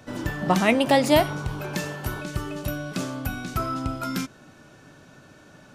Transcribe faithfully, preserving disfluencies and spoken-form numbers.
बाहर निकल जाए।